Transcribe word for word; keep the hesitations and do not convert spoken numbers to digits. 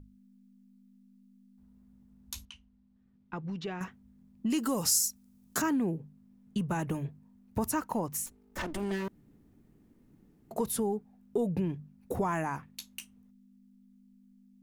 Abuja, Lagos, Kano, Ibadan, Port Harcourt, Kaduna, Koto, Ogun, Kwara.